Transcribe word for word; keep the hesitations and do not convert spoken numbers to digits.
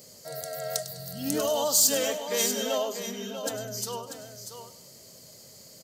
Yo sé que en los mil versos